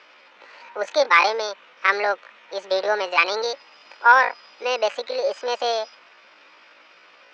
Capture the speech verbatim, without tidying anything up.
उसके बारे में हम लोग इस वीडियो में जानेंगे। और मैं बेसिकली इसमें से